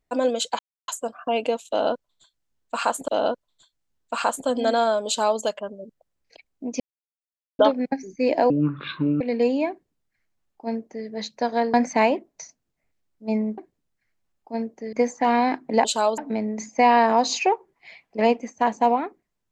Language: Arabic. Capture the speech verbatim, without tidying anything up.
العمل مش احسن حاجة، ف فحاسة فحاسة ان انا مش عاوزة اكمل. انتي برضه ضغط بنفسي أول شغل ليا كنت بشتغل ثمان ساعات، من كنت تسعة لا مش عاوزة من الساعة عشرة لغاية الساعة سبعة.